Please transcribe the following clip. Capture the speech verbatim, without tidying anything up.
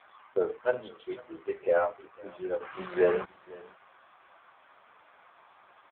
peuvent indiquer des écarts de plusieurs dizaines